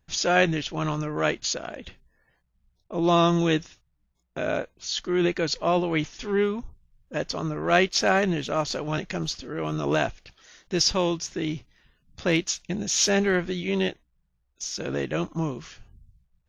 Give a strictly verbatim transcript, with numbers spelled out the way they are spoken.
side and there's one on the right side, along with a screw that goes all the way through. That's on the right side, and there's also one that comes through on the left. This holds the plates in the center of the unit so they don't move.